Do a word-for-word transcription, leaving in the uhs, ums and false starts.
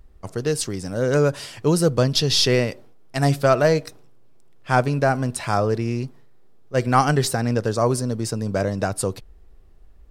for this reason. It was a bunch of shit. And I felt like having that mentality, like not understanding that there's always going to be something better and that's okay.